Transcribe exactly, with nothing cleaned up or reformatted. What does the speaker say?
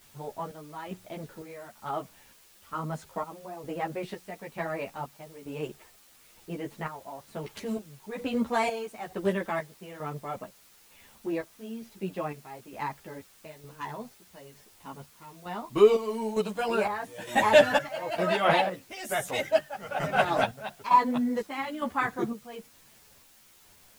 on the life and career of Thomas Cromwell, the ambitious secretary of Henry the Eighth. It is now also two gripping plays at the Winter Garden Theater on Broadway. We are pleased to be joined by the actor Ben Miles, who plays Thomas Cromwell. Boo, the villain! Yes. Yeah. And, Nathaniel, your head. Special. And Nathaniel Parker, who plays